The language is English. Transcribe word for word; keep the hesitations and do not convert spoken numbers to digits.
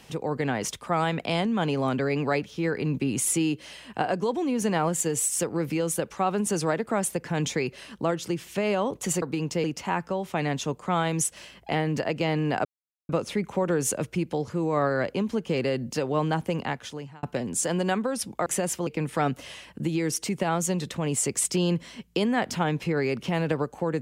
to organized crime and money laundering right here in B C. Uh, a Global News analysis reveals that provinces right across the country largely fail to being to tackle financial crimes. And again, about three quarters of people who are implicated, well, nothing actually happens. And the numbers are successfully taken from the years two thousand to twenty sixteen. In that time period, Canada recorded